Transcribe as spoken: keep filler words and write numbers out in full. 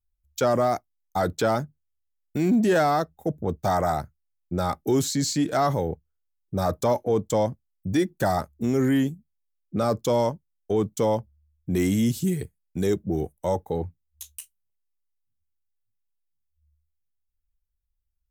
chara acha ndị a kụpụtara na osisi ahụ na-atọ ụtọ dịka nri na-atọ ụtọ n'ehihie na-ekpo ọkụ.